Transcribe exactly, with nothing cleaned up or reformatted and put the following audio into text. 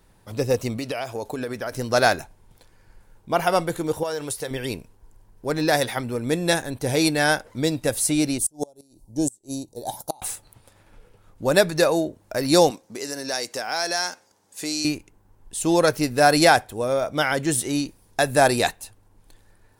محدثة بدعة وكل بدعة ضلالة. مرحبا بكم إخواني المستمعين، ولله الحمد والمنة. انتهينا من تفسير سور جزء الأحقاف، ونبدأ اليوم بإذن الله تعالى في سورة الذاريات ومع جزء الذاريات.